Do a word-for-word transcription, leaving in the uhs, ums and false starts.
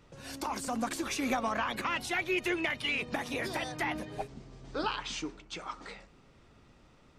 Tarzannak szüksége van ránk, hát segítünk neki! Megértetted? Lássuk csak!